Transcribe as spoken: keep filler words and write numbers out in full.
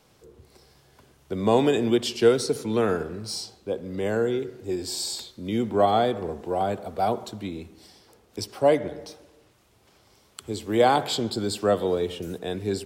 The moment in which Joseph learns that Mary, his new bride or bride about to be, is pregnant. His reaction to this revelation and his